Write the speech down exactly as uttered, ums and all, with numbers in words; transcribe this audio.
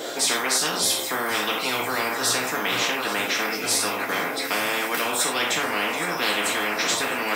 services for looking over all this information to make sure that it's still correct. I would also like to remind you that if you're interested in